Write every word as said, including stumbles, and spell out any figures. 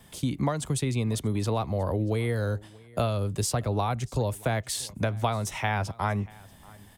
he, Martin Scorsese in this movie is a lot more aware of the psychological effects that violence has on